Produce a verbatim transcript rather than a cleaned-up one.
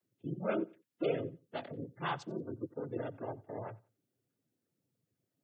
He wrote them that in the past movement before they had gone far.